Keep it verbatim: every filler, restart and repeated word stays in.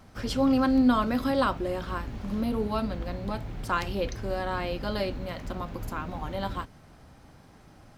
คือช่วงนี้มันนอนไม่ค่อยหลับเลยอะค่ะไม่รู้ว่าเหมือนกันว่าสาเหตุคืออะไรก็เลยเนี่ยจะมาปรึกษาหมอเนี่ยแหละค่ะ